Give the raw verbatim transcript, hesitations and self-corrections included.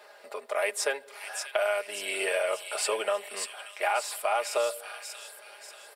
und dreizehn, äh, die äh, sogenannten Glasfaser